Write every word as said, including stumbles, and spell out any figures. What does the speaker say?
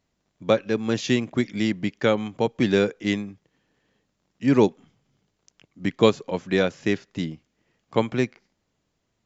but the machine quickly become popular in Europe because of their safety,